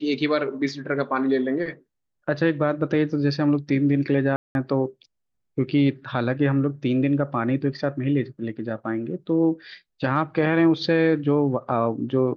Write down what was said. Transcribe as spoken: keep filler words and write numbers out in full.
कि एक ही बार बीस लीटर का पानी ले लेंगे। अच्छा एक बात बताइए, तो जैसे हम लोग तीन दिन के लिए जा रहे हैं तो, क्योंकि हालांकि हम लोग तीन दिन का पानी तो एक साथ नहीं ले लेके जा पाएंगे, तो जहाँ आप कह रहे हैं उससे जो आ, जो